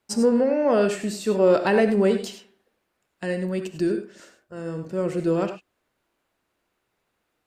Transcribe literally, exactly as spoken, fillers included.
En ce moment, euh, je suis sur euh, Alan Wake, Alan Wake deux, euh, un peu un jeu d'horreur.